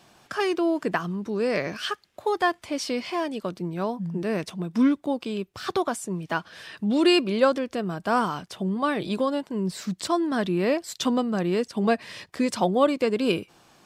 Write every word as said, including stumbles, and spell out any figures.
홋카이도 그 남부의 하코다테시 해안이거든요. 음. 근데 정말 물고기 파도 같습니다. 물이 밀려들 때마다 정말 이거는 수천 마리의, 수천만 마리의 정말 그 정어리대들이